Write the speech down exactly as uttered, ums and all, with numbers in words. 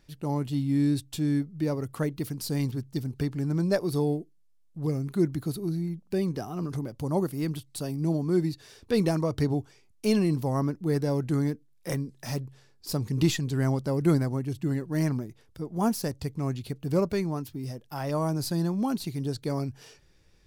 technology used to be able to create different scenes with different people in them, and that was all well and good because it was being done. I'm not talking about pornography here, I'm just saying normal movies being done by people in an environment where they were doing it and had some conditions around what they were doing. They weren't just doing it randomly. But once that technology kept developing, once we had A I on the scene, and once you can just go and